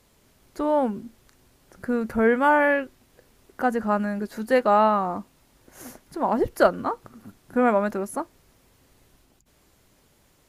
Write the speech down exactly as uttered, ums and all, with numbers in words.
좀 그 결말까지 가는 그 주제가 좀 아쉽지 않나? 그 말 마음에 들었어?